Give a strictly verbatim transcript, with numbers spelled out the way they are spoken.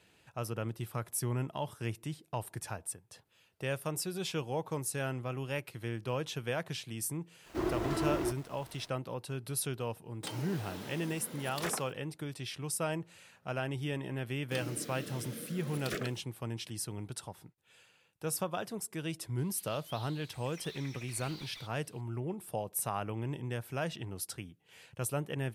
Also damit die Fraktionen auch richtig aufgeteilt sind. Der französische Rohrkonzern Vallourec will deutsche Werke schließen. Darunter sind auch die Standorte Düsseldorf und Mülheim. Ende nächsten Jahres soll endgültig Schluss sein. Alleine hier in N R W wären zweitausendvierhundert Menschen von den Schließungen betroffen. Das Verwaltungsgericht Münster verhandelt heute im brisanten Streit um Lohnfortzahlungen in der Fleischindustrie. Das Land N R W